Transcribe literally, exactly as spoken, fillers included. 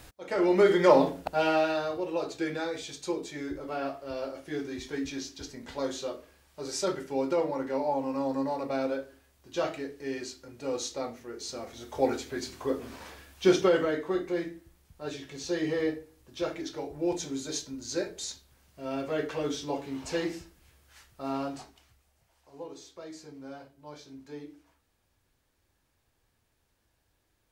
Okay, well, moving on, uh, what I'd like to do now is just talk to you about uh, a few of these features just in close-up. As I said before, I don't want to go on and on and on about it. The jacket is and does stand for itself. It's a quality piece of equipment. Just very, very quickly, as you can see here, the jacket's got water-resistant zips, uh, very close locking teeth, and a lot of space in there, nice and deep.